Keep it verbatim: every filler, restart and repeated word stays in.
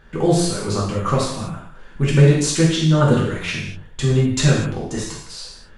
It also was under a crossfire, which made it stretch in either direction to an interminable distance.